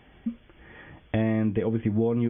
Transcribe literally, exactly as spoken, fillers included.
and they obviously warn you